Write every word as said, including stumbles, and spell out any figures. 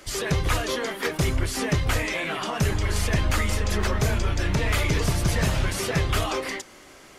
Percent pleasure, fifty percent pain, and one hundred percent reason to remember the name. This is ten percent luck,